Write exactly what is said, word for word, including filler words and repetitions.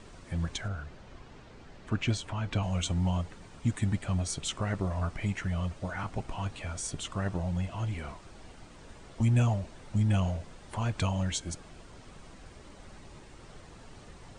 in return. For just five dollars a month, you can become a subscriber on our Patreon or Apple Podcasts subscriber-only audio. We know, we know, five dollars is